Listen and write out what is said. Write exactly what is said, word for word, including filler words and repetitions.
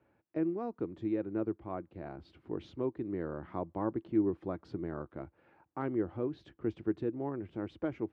And welcome to yet another podcast for Smoke and Mirror, How Barbecue Reflects America. I'm your host, Christopher Tidmore, and it's our special